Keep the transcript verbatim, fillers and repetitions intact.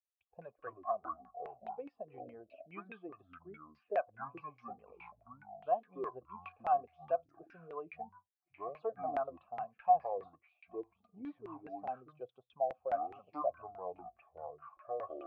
Penetrate Armor. Space Engineers uses a discrete step physics simulation. That means that each time it steps the simulation, a certain amount of time passes. Usually this time is just a small fraction of a second.